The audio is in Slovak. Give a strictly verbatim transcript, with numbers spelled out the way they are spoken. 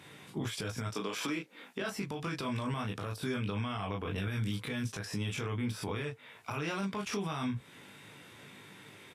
už ste asi na to došli. Ja si popri tom normálne pracujem doma, alebo neviem, víkend, tak si niečo robím svoje, ale ja len počúvam.